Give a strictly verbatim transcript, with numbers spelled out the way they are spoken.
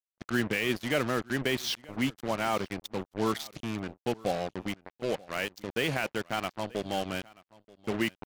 Green Bay's, you got to remember, Green Bay squeaked one out against the worst team in football the week before, right? So they had their kind of humble moment the week